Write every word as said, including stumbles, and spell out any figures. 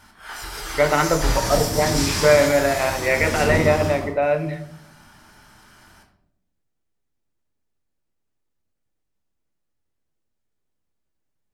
جت عندك وفقرت يعني مش فاهم انا يعني، يا جت عليا انا يا جدعان.